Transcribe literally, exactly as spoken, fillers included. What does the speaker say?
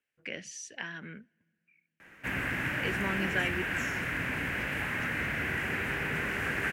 focus, um, as long as I would